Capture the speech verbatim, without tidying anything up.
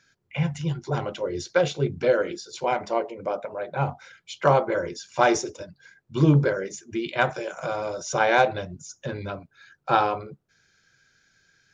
anti-inflammatory, especially berries. That's why I'm talking about them right now. Strawberries, fisetin, blueberries, the anthocyanins in them. Um,